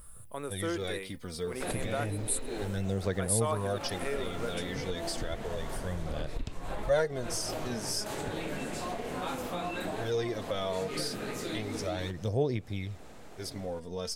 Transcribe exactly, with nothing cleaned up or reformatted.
On the that third usually day, I keep reserved when he came back from school, and then there's like an overarching theme that I usually extrapolate from that. Fragments is really about anxiety. The whole E P is more or less